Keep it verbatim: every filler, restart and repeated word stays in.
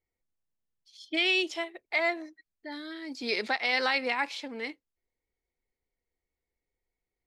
Gente, é, é verdade. Vai- É live action, né?